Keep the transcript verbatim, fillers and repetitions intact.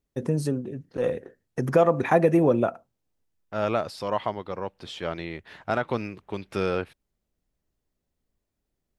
تنزل ت- تجرب الحاجة دي ولا لا؟ آه لا، الصراحة ما جربتش يعني. انا كنت كنت